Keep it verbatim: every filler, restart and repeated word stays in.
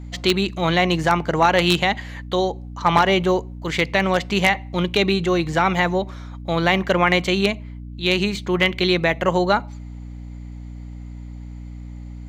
University भी online exam करवा रही है, तो हमारे जो कुरुक्षेत्र यूनिवर्सिटी है उनके भी जो एग्ज़ाम है वो ऑनलाइन करवाने चाहिए, यही स्टूडेंट के लिए बेटर होगा।